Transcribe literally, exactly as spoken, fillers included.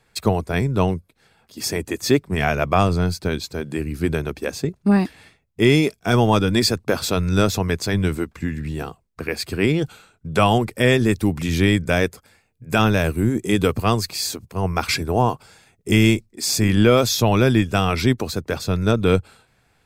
psychontine, donc qui est synthétique, mais à la base, hein, c'est, un, c'est un dérivé d'un opiacé. Ouais. Et à un moment donné, cette personne-là, son médecin ne veut plus lui en prescrire, donc elle est obligée d'être dans la rue et de prendre ce qui se prend au marché noir. Et c'est là, sont là les dangers pour cette personne-là de